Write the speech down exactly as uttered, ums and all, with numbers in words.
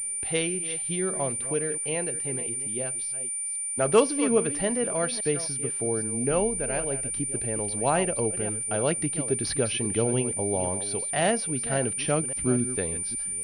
page here on Twitter and at Tama A T Fs. Now, those of you who have attended our spaces before know that I like to keep the panels wide open. I like to keep the discussion going along, so as we kind of chug through things,